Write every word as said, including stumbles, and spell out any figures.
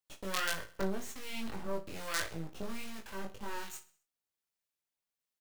for, for listening. I hope you are enjoying the podcast.